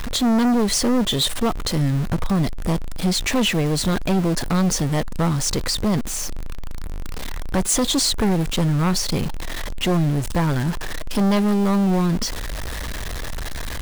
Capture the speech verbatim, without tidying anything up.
Such a number of soldiers flocked to him upon it that his treasury was not able to answer that vast expense. But such a spirit of generosity, joined with valor, can never long want